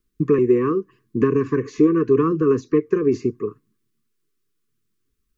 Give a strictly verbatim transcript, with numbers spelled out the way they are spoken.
exemple ideal de refracció natural de l'espectre visible.